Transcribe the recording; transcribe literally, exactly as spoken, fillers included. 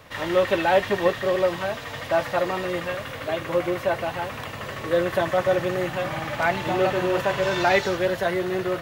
हम लोग के लाइट की बहुत प्रॉब्लम है, ट्रांसफार्मर नहीं है, लाइट बहुत दूर से आता है, इधर में चापाकल भी नहीं है, पानी की व्यवस्था करें, लाइट वगैरह चाहिए मेन रोड